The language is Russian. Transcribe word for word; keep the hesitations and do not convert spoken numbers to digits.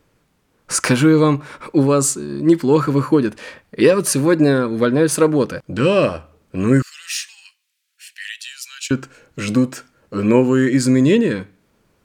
Скажу я вам, у вас неплохо выходит. Я вот сегодня увольняюсь с работы. Да, ну и хорошо. Впереди, значит, ждут новые изменения?